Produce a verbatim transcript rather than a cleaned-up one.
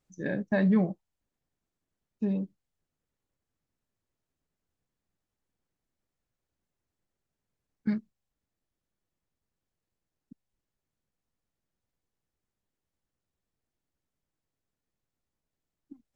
觉在用。对，嗯